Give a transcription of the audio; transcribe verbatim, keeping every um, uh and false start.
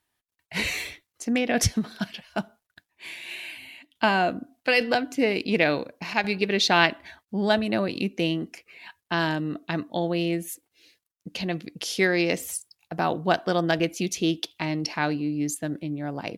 Tomato, tomato. Um, but I'd love to, you know, have you give it a shot. Let me know what you think. Um, I'm always kind of curious about what little nuggets you take and how you use them in your life.